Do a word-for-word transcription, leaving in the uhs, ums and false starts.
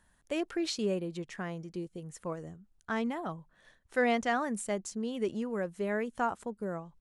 They appreciated your trying to do things for them. I know, for Aunt Ellen said to me that you were a very thoughtful girl.